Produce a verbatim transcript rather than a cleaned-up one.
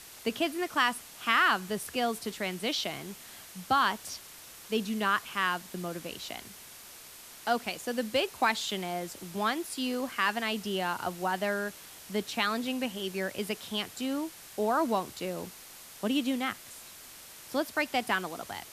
The kids in the class have the skills to transition, but they do not have the motivation. Okay, so the big question is, once you have an idea of whether the challenging behavior is a can't do or a won't do, what do you do next? So let's break that down a little bit.